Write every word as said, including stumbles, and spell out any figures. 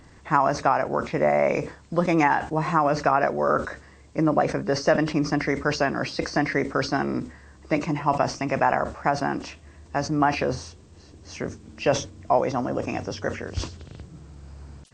how is God at work today, looking at, well, how is God at work in the life of this seventeenth century person or sixth century person, I think can help us think about our present as much as sort of just always only looking at the scriptures.